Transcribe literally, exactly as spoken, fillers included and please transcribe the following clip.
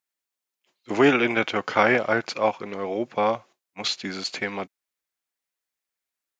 Sowohl in der Türkei als auch in Europa muss dieses Thema